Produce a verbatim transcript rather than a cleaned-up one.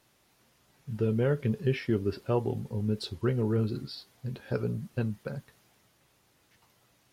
The American issue of this album omits "Ring o' Roses" and "Heaven and Back".